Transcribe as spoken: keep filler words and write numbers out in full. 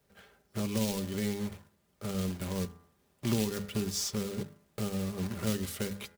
Vi har lagring, vi har låga priser, hög effekt